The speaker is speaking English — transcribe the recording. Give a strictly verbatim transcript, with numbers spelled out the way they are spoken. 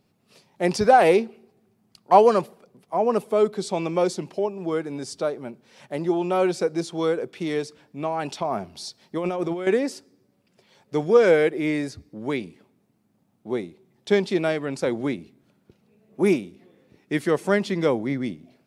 And today, I want to I want to focus on the most important word in this statement. And you will notice that this word appears nine times. You all know what the word is? The word is we. We. Turn to your neighbor and say we. We. If you're French, you can go oui, oui.